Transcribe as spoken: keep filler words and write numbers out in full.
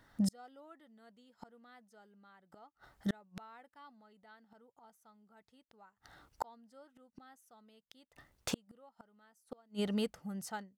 जलोढ नदीहरूमा जलमार्ग र बाढका मैदानहरू असङ्गठित वा कमजोर रूपमा समेकित थिग्रोहरूमा स्वनिर्मित हुन्छन्।